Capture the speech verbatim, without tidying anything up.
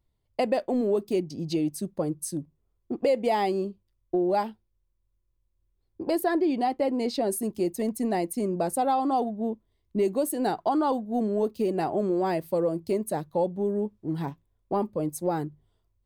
ebe ụmụ nwoke dị ijeri two point two. Mkpebi anyị ụgha. Mkpesa ndị United Nations nke twenty nineteen gbasara ọnụọgụgụ na-egosi na ọnụọgụgụ ụmụ nwoke na ụmụ nwaanyị fọrọ nke nta ka ọ bụrụ nha one point one.